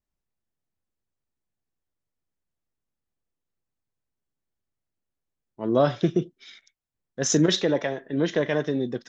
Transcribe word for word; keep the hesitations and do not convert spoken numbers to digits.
والله. بس المشكله كان المشكله كانت ان الدكتور